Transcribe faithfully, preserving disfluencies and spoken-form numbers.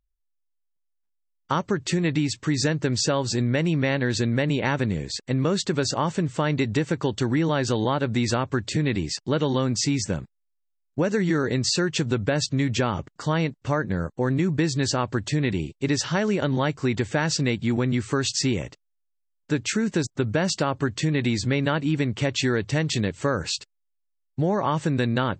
Opportunities present themselves in many manners and many avenues, and most of us often find it difficult to realize a lot of these opportunities, let alone seize them. Whether you're in search of the best new job, client, partner, or new business opportunity, it is highly unlikely to fascinate you when you first see it. The truth is, the best opportunities may not even catch your attention at first. More often than not,